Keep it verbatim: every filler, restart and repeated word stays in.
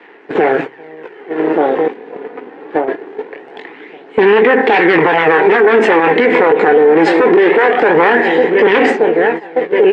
immediate target बराबर ना one seventy four का लेवल, इसको ब्रेकआउट कर गया तो नेक्स्ट कर गया